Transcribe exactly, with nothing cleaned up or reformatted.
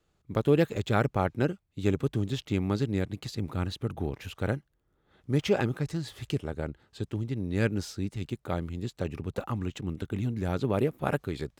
بطور اکھ H R partner, ییٚلہ بہٕ تہنٛدس ٹیمہ منٛزٕ نیرنہٕ کس امکانس پیٹھ غور چھس کران، مےٚ چھ امہ کتھ ہٕنز فکر لگان ز تہنٛدِ نیرنہٕ سۭتۍ ہیٚکہ کامہ ہٕنٛدس تجربہٕ تہٕ عملٕچ منتقلی ہنٛد لحاظہٕ واریاہ فرق ٲستھ۔